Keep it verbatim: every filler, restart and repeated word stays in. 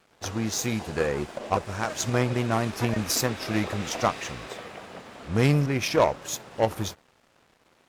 As we see today are perhaps mainly nineteenth century constructions, mainly shops, office